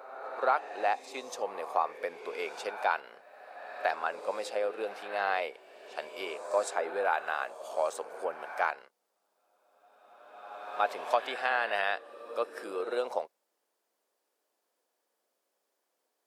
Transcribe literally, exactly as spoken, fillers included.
รักและชื่นชมในความเป็นตัวเองเช่นกันแต่มันก็ไม่ใช่เรื่องที่ง่ายฉันเองก็ใช้เวลานานพอสมควรเหมือนกันมาถึงข้อที่ห้านะฮะก็คือเรื่องของ